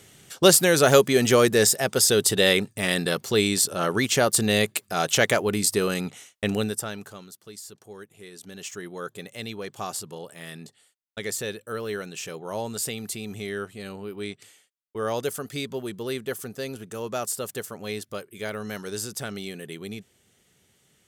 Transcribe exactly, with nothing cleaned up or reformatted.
Listeners, I hope you enjoyed this episode today, and uh, please uh, reach out to Nick, uh, check out what he's doing, and when the time comes, please support his ministry work in any way possible. And like I said earlier in the show, we're all on the same team here. You know, we, we we're all different people. We believe different things. We go about stuff different ways, but you got to remember, this is a time of unity. We need